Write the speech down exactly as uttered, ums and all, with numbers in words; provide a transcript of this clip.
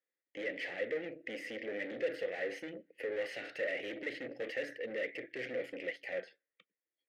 Die Entscheidung, die Siedlungen niederzureißen, verursachte erheblichen Protest in der ägyptischen Öffentlichkeit.